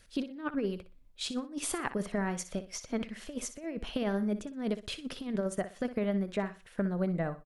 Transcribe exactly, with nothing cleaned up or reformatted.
She did not read. She only sat with her eyes fixed, and her face very pale in the dim light of two candles that flickered in the draught from the window.